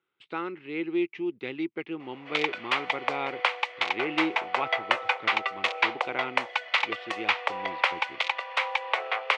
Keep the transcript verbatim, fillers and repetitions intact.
Hindustan railway چھُ دہلی پٮ۪ٹھ ممبئی مال بردار ریلہِ وتھ وقف کرنُک منصوبہٕ کران یۄس ریاستن منٛز پکہِ۔